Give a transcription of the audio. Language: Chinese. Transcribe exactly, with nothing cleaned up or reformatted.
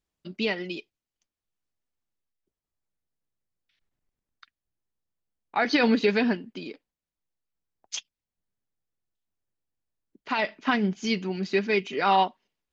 便利。而且我们学费很低，怕怕你嫉妒，我们学费只要